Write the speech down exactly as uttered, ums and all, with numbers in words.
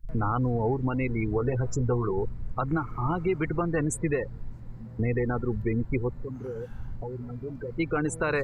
ನಾನು ಅವ್ರ ಮನೇಲಿ ಒಲೆ ಹಚ್ಚಿದವಳು ಅದನ್ನ ಹಾಗೆ ಬಿಟ್ಟು ಬಂದೆ ಅನಿಸ್ತಿದೆ. ಮೇಲೇನಾದ್ರೂ ಬೆಂಕಿ ಹೊತ್ಕೊಂಡ್ರೆ ಅವ್ರು ನಂಗೆ ಗತಿ ಕಾಣಿಸ್ತಾರೆ.